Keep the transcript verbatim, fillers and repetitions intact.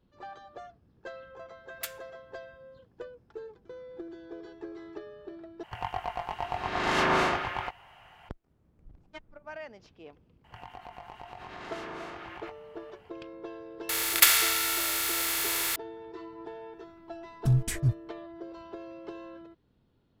Про варенички.